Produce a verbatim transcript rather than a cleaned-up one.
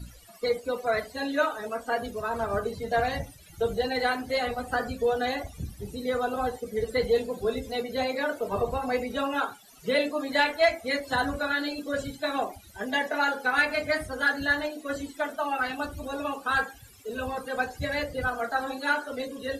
Stage के ऊपर action लियो। अहमद सादी पुराना रॉडी शीटर है, सब जने जानते हैं अहमद सादी कौन है, इसीलिए बोलो इसको फिर से जेल को पुलिस ने भिजाएगा तो भरोसा मैं भिजाऊंगा। जेल को भिजा के केस चालू कराने की कोशिश करो, अंडर ट्रायल करा के केस सजा दिलाने की कोशिश करता हूँ। और अहमद को बोल रहा हूँ खास इन लोगों से बच के रहे, तेरा मर्डर होगा तो मैं तू जेल